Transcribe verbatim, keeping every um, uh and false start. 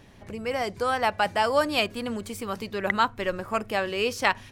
Primera de toda la Patagonia y tiene muchísimos títulos más, pero mejor que hable ella.